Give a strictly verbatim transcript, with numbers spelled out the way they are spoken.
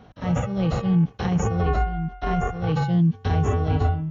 Isolation, isolation, isolation, isolation.